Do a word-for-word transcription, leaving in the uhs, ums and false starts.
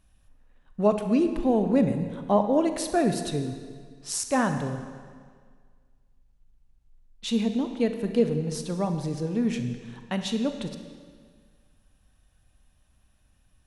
What we poor women are all exposed to. Scandal. She had not yet forgiven Mister Romsey's allusion, and she looked at